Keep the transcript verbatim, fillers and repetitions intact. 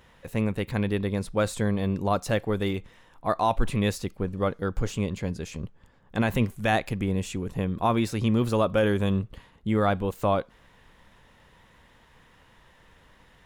thing that they kind of did against Western and La Tech, where they are opportunistic with run, or pushing it in transition. And I think that could be an issue with him. Obviously, he moves a lot better than you or I both thought.